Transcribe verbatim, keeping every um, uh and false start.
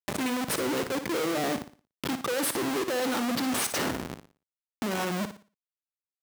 you would say like, okay, yeah, keep ghosting me then, I'm just, um,